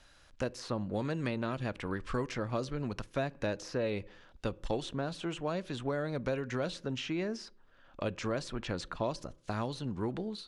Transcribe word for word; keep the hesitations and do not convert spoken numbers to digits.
That some woman may not have to reproach her husband with the fact that, say, the postmaster's wife is wearing a better dress than she is? A dress which has cost a thousand rubles?